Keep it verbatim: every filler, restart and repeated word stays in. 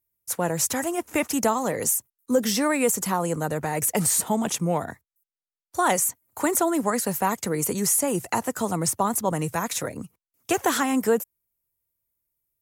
sweater starting at fifty dollars, luxurious Italian leather bags, and so much more. Plus, Quince only works with factories that use safe, ethical, and responsible manufacturing. Get the high-end goods